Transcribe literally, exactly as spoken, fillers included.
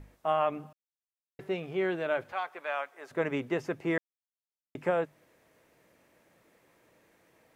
Um, everything here that I've talked about is going to be disappearing because